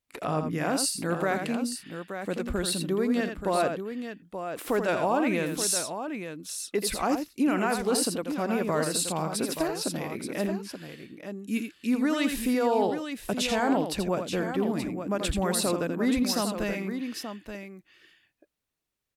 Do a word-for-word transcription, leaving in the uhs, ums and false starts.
Um, yes, nerve-wracking, yes, nerve-wracking for the person, person doing, doing it, but, doing it, but for, for the, the audience, for the audience, it's, it's I, you know, and I've listened to plenty of artist talks. It's fascinating, and and you you really feel a channel to what they're doing, much more so than reading something. Reading something.